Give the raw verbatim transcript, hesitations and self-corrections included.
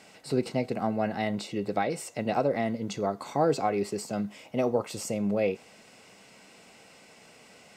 So we connect it on one end to the device and the other end into our car's audio system, and it works the same way.